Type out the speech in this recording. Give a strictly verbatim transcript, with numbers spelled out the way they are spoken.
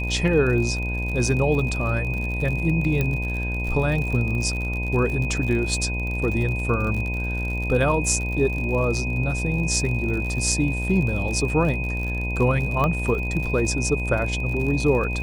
chairs, as in olden time, and Indian palanquins were introduced for the infirm, but else it was nothing singular to see females of rank going on foot to places of fashionable resort.